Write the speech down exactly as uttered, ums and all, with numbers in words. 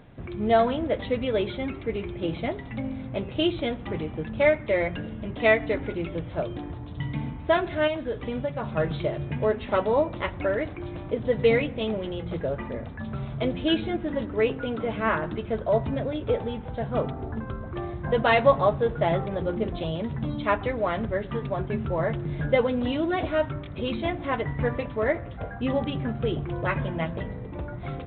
knowing that tribulations produce patience, and patience produces character, and character produces hope. Sometimes what seems like a hardship or trouble at first is the very thing we need to go through. And patience is a great thing to have because ultimately it leads to hope. The Bible also says in the book of James, chapter one, verses one through four, that when you let have patience have its perfect work, you will be complete, lacking nothing.